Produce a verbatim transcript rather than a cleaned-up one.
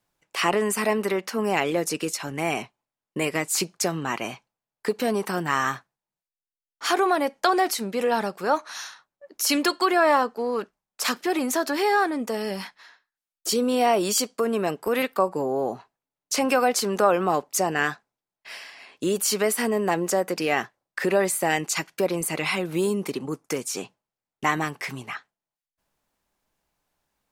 다른 사람들을 통해 알려지기 전에 내가 직접 말해. 그 편이 더 나아. 하루 만에 떠날 준비를 하라고요? 짐도 꾸려야 하고 작별 인사도 해야 하는데. 짐이야 이십 분이면 꾸릴 거고 챙겨갈 짐도 얼마 없잖아. 이 집에 사는 남자들이야 그럴싸한 작별 인사를 할 위인들이 못 되지. 나만큼이나.